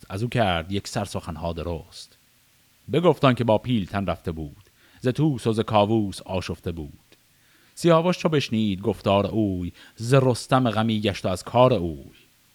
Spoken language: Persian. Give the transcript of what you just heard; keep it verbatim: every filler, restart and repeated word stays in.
از او کرد یک سر سخنها درست. بگفتان که با پیلتن رفته بود، ز توس و ز کاووس آشفته بود. سیاوش چو بشنید گفتار اوی، ز رستم غمی گشت از کار اوی.